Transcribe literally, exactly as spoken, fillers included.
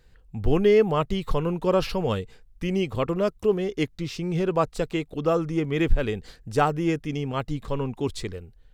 বনে মাটি খনন করার সময়, তিনি ঘটনাক্রমে একটি সিংহের বাচ্চাকে কোদাল দিয়ে মেরে ফেলেন, যা দিয়ে তিনি মাটি খনন করছিলেন।